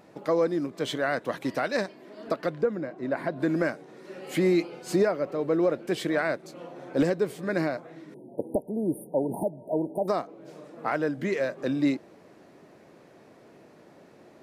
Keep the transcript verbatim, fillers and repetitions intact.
القوانين والتشريعات وحكيت عليها، تقدمنا إلى حد ما في صياغة أو بلورة تشريعات الهدف منها التقليص أو الحد أو القضاء على البيئة اللي